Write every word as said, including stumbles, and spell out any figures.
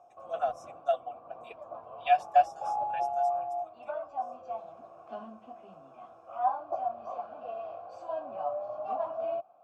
situen al cim del Mont Petit. Hi ha escasses restes constructives. 이번 정류장은 더문크크입니다. 다음 정류장은 수원역, 노호텔